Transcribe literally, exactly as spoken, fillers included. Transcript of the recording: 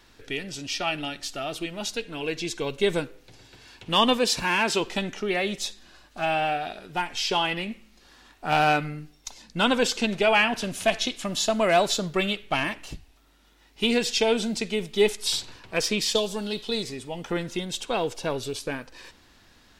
and shine like stars, we must acknowledge is God-given. None of us has or can create uh, that shining. Um, none of us can go out and fetch it from somewhere else and bring it back. He has chosen to give gifts as he sovereignly pleases. First Corinthians twelve tells us that.